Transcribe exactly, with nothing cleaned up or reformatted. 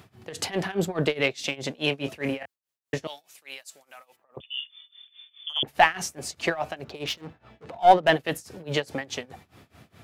there's ten times more data exchange in E M B three D S original three D S one point oh protocol. Fast and secure authentication with all the benefits we just mentioned.